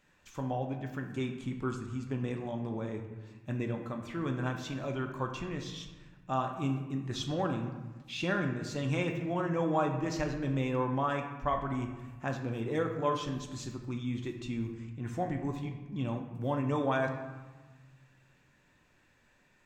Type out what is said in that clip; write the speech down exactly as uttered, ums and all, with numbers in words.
from all the different gatekeepers that he's been made along the way, and they don't come through. And then I've seen other cartoonists uh, in, in this morning sharing this, saying, hey, if you want to know why this hasn't been made or my property hasn't been made, Eric Larson specifically used it to inform people. If you, you know, want to know why I